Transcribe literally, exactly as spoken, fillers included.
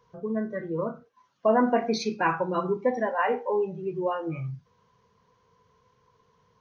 del punt anterior, poden participar com a grup de treball o individualment.